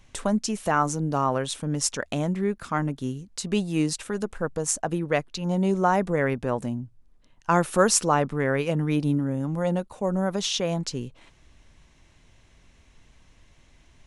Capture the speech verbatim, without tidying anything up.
twenty thousand dollars from Mister Andrew Carnegie to be used for the purpose of erecting a new library building. Our first library and reading room were in a corner of a shanty,